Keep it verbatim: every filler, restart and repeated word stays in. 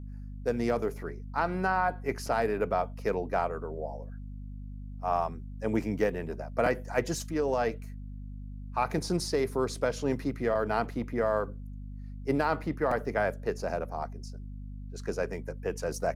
than the other three. I'm not excited about Kittle, Goddard, or Waller. Um, and we can get into that. But I, I just feel like Hawkinson's safer, especially in P P R, non-P P R. In non-P P R, I think I have Pitts ahead of Hawkinson, just because I think that Pitts has that